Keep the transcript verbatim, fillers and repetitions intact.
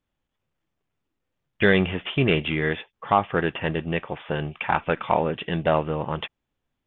During his teenage years, Crawford attended Nicholson Catholic College in Belleville, Ontario.